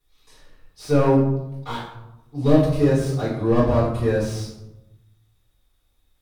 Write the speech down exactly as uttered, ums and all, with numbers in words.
So I loved Kiss. I grew up on Kiss.